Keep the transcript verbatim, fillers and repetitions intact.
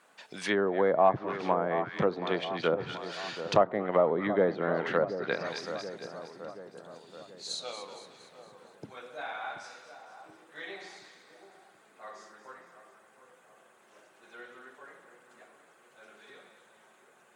veer way off of my presentation to talking about what you guys are interested in. So, with that, greetings. Are we recording? Is there a recording? Yeah. And a video?